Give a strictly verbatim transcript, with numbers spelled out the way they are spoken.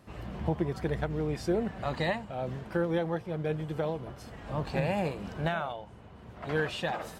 Hoping it's going to come really soon. Okay. Um, currently, I'm working on menu development. Okay. Now, you're a chef.